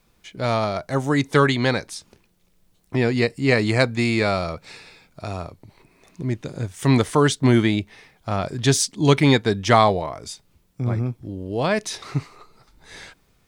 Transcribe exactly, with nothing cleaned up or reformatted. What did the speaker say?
uh, every thirty minutes. You know, yeah, yeah. You had the uh, uh, let me th- from the first movie. Uh, just looking at the Jawas, like mm-hmm. what?